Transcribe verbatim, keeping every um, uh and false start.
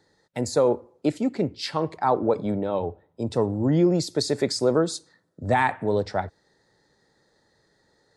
And so if you can chunk out what you know into really specific slivers, that will attract.